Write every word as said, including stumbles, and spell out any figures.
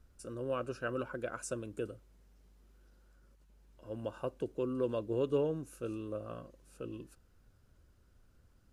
بس ان هم ما عرفوش يعملوا حاجة احسن من كده. هم حطوا كل مجهودهم في ال في ال